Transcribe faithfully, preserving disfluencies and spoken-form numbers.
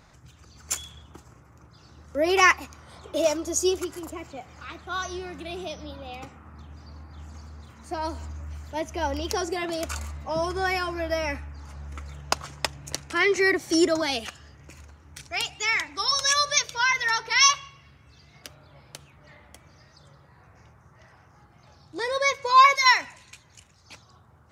right at him to see if he can catch it. I thought you were gonna hit me there. So let's go. Nico's gonna be all the way over there, one hundred feet away. Right there. Go a little bit farther, okay? Little bit farther.